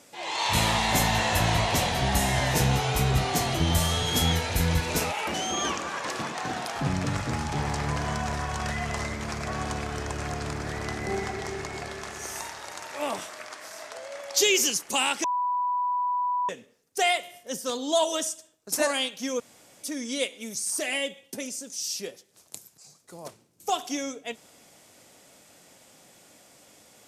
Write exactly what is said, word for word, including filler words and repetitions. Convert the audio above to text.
Jesus, Parker! That is the lowest is prank that... you have to yet, you sad piece of shit. Oh, God. Fuck you and...